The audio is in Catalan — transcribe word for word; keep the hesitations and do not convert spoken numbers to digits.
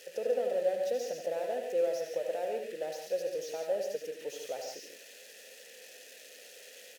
La torre del rellotge centrada té base quadrada i pilastres adossades de tipus clàssic.